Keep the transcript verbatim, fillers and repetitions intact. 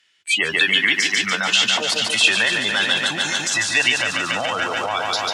Puis à deux mille huit, une monarchie constitutionnelle, mais malgré tout, c'est véritablement le roi.